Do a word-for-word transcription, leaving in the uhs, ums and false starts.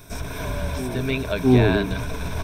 Stimming again. Ooh.